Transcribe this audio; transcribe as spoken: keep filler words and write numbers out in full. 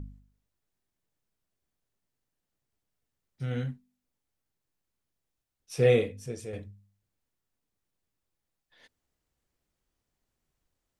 Mm. Sí, sí, sí.